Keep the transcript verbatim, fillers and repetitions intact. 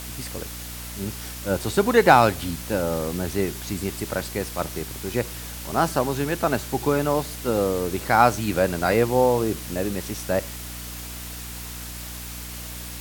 získali. Hmm. Co se bude dál dít mezi příznivci pražské Sparty, protože ona samozřejmě ta nespokojenost vychází ven najevo, nevím, jestli jste